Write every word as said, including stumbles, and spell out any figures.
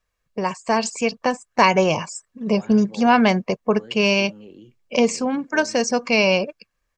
aplazar ciertas tareas, Wow, definitivamente, ok. porque es un proceso que